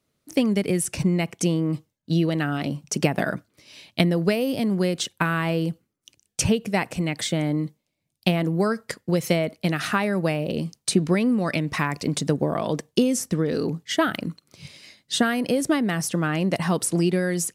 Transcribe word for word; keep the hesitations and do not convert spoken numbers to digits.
thing that is connecting you and I together. And the way in which I take that connection and work with it in a higher way to bring more impact into the world is through Shine. Shine is my mastermind that helps leaders